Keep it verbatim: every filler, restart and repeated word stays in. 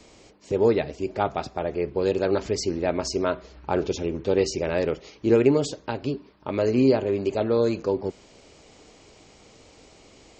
cebolla, es decir, capas, para que poder dar una flexibilidad máxima a nuestros agricultores y ganaderos. Y lo venimos aquí, a Madrid, a reivindicarlo y con...